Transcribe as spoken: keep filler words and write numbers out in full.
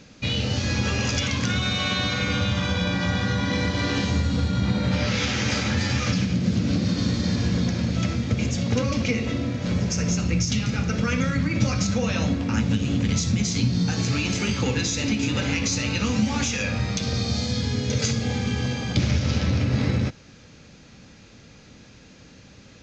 It's broken. Looks like something snapped off the primary reflux coil. I believe it is missing a three and three quarters centicuban hexagonal washer.